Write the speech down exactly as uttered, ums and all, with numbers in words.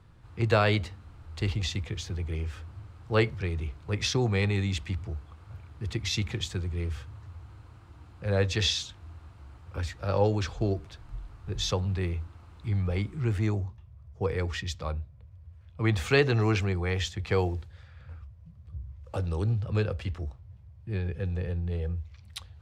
He died taking secrets to the grave. Like Brady, like so many of these people, they took secrets to the grave. And I just, I, I always hoped that someday he might reveal what else he's done. I mean, Fred and Rosemary West, who killed unknown amount of people in, in, in um,